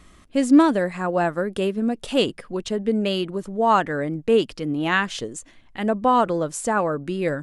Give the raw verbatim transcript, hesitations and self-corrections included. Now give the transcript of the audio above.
His mother, however, gave him a cake which had been made with water and baked in the ashes, and a bottle of sour beer.